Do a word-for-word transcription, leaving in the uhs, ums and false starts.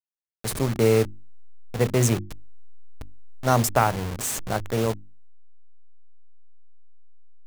destul de repezit. N-am stare, dacă e o